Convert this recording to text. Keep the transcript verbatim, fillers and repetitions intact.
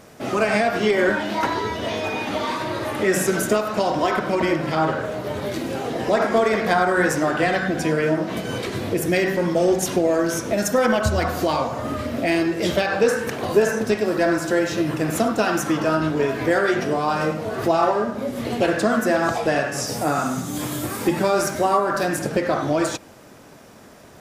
What I have here is some stuff called lycopodium powder. Lycopodium powder is an organic material. It's made from mold spores, and it's very much like flour. And in fact, this, this particular demonstration can sometimes be done with very dry flour, but it turns out that um, because flour tends to pick up moisture,